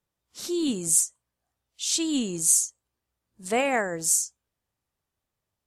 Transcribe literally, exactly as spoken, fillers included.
he's, she's, theirs.